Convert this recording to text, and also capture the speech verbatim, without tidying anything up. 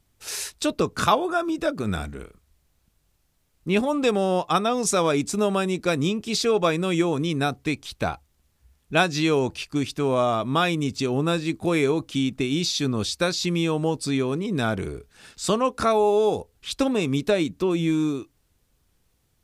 ちょっと顔が見たくなる。日本でもアナウンサーはいつの間にか人気商売のようになってきた。ラジオを聞く人は毎日同じ声を聞いて一種の親しみを持つようになる。その顔を一目見たいという